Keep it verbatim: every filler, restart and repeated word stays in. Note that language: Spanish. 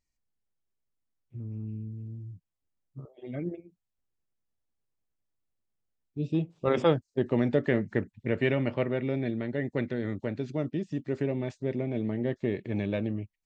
Mm, el admin. Sí, sí, por eso te comento que, que prefiero mejor verlo en el manga en cuanto, en cuanto es One Piece, sí prefiero más verlo en el manga que en el anime.